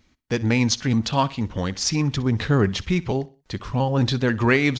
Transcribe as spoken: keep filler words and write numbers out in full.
that mainstream talking point seemed to encourage people to crawl into their graves